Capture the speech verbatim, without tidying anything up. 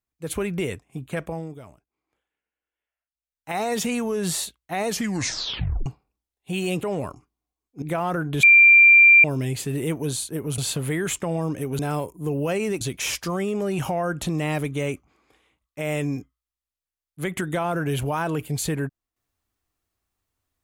That's what he did. He kept on going. As he was, as he was, he inked storm. Goddard just storm. And he said it was, it was a severe storm. It was now the way that was extremely hard to navigate. And Victor Goddard is widely considered